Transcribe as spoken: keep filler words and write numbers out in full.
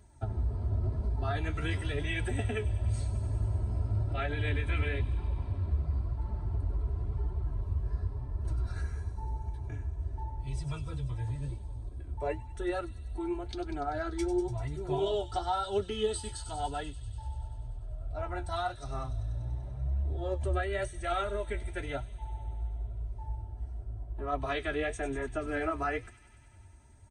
मैंने ब्रेक ले लिए थे, पहले ले लिए थे ब्रेक। एसी बंद कर जो पकड़े गई भाई, तो यार कोई मतलब ना यार। यो भाई वो कहा ओडी ए सिक्स कहा भाई, और अपने थार कहा, वो तो भाई ऐसे जा रॉकेट की तरह। भाई का रिएक्शन ले तब ना भाई